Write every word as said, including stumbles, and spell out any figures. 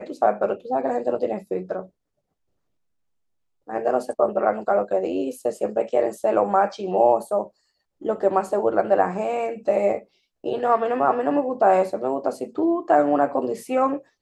tú sabes, pero tú sabes que la gente no tiene filtro. La gente no se controla nunca lo que dice, siempre quieren ser los más chimosos, los que más se burlan de la gente. Y no, a mí no, a mí no me gusta eso. Me gusta si tú estás en una condición